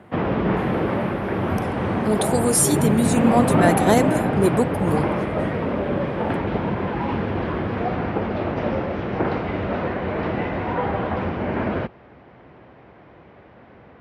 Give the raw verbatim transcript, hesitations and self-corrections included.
On trouve aussi des musulmans du Maghreb, mais beaucoup moins.